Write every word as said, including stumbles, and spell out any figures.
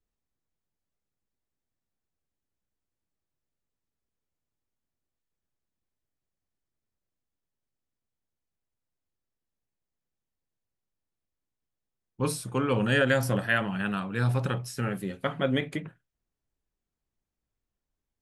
بص، كل اغنيه ليها صلاحيه معينه او ليها فتره بتستمع فيها. فاحمد مكي